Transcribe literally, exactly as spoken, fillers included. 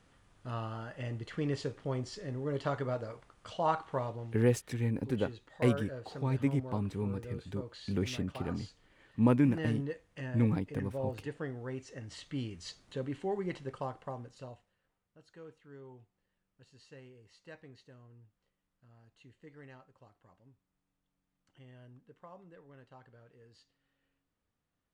uh, and betweenness of points, and we're going to talk about the clock problem. Restaurant aduda aigi khwaidagi pamjaba mathel adu loishinkirami. Maduna ai nungaitaba fawki. Differing rates and speeds. So before we get to the clock problem itself, let's go through, let's just say, a stepping stone uh, to figuring out the clock problem. And the problem that we're going to talk about is